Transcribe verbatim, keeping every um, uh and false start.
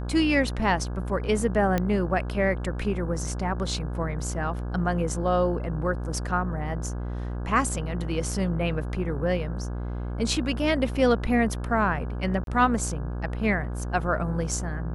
Two years passed before Isabella knew what character Peter was establishing for himself among his low and worthless comrades, passing under the assumed name of Peter Williams, and she began to feel a parent's pride in the promising appearance of her only son.